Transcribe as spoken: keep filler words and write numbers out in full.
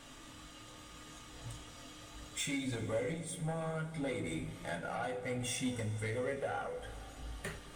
She's a very smart lady, and I think she can figure it out.